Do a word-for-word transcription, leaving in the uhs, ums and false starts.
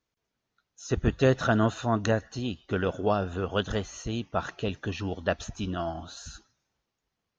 C'est peut-être un enfant gâté que le roi veut redresser par quelques jours d'abstinence.